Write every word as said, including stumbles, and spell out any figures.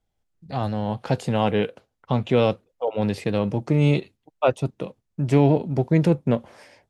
あの、価値のある環境だと思うんですけど、僕にはちょっと、情報、僕にとっての